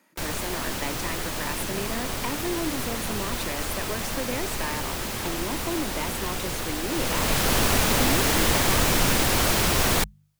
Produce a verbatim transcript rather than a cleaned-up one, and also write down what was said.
Person or bedtime procrastinator? Everyone deserves a mattress that works for their style. And you'll find the best mattress for you at